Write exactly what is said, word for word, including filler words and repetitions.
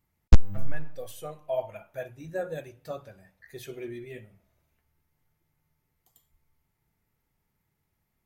Los fragmentos son obras perdidas de Aristóteles que sobrevivieron.